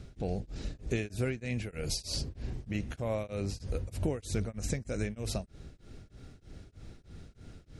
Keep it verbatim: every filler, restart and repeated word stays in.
is very dangerous because, of course, they're going to think that they know something.